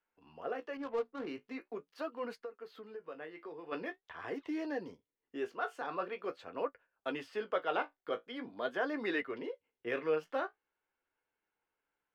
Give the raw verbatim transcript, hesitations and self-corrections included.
मलाई त यो वस्तु यति उच्च गुणस्तरको सुनले बनाइएको हो भन्ने थाहै थिएन नि। यसमा सामग्रीको छनौट अनि शिल्पकला कति मजाले मिलेको नि। हेर्नुहोस् त।